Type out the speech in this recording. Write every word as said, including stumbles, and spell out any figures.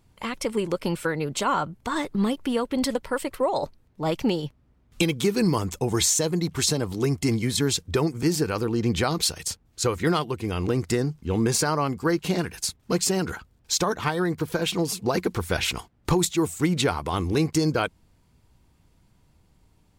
actively looking for a new job, but might be open to the perfect role, like me. In a given month, over seventy percent of LinkedIn users don't visit other leading job sites. So if you're not looking on LinkedIn, you'll miss out on great candidates like Sandra. Start hiring professionals like a professional. Post your free job on linkedin dot com.